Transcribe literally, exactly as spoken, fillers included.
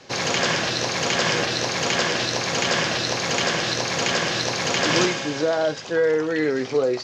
Disaster. We're gonna replace